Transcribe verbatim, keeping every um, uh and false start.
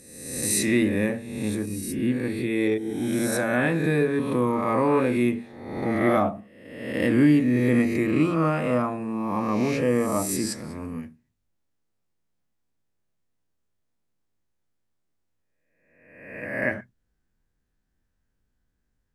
Sì, penso di sì, perché inizialmente ha detto parole che complicate e lui le mette in rima e ha un- ha una voce pazzesca secondo me. Eh.